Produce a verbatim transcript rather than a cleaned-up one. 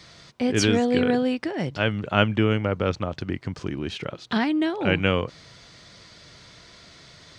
It's it really, good. really good. I'm I'm doing my best not to be completely stressed. I know. I know.